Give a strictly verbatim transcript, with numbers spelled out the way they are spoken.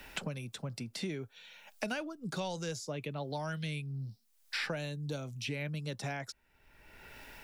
twenty twenty-two. And I wouldn't call this like an alarming trend of jamming attacks.